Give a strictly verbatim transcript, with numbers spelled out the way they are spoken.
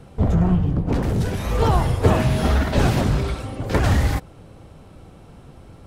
Dragon.